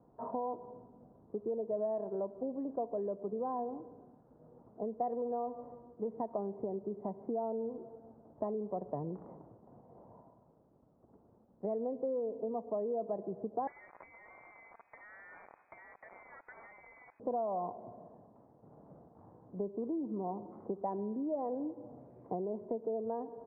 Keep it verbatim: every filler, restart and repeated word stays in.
Si tiene que ver lo público con lo privado en términos de esa concientización tan importante. Realmente hemos podido participar. De turismo, que también en este tema